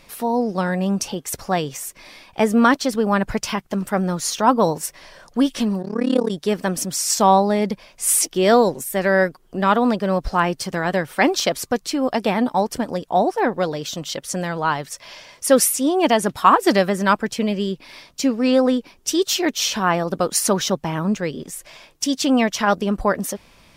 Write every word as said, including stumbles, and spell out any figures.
full learning takes place. As much as we want to protect them from those struggles, we can really give them some solid skills that are not only going to apply to their other friendships, but to, again, ultimately all their relationships in their lives. So seeing it as a positive, as an opportunity to really teach your child about social boundaries, teaching your child the importance of